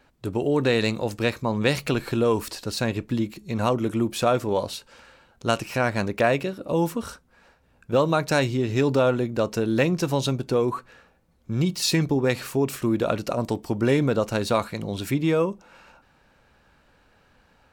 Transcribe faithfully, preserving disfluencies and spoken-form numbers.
De beoordeling of Bregman werkelijk gelooft dat zijn repliek inhoudelijk loopzuiver was, laat ik graag aan de kijker over. Wel maakt hij hier heel duidelijk dat de lengte van zijn betoog niet simpelweg voortvloeide uit het aantal problemen dat hij zag in onze video.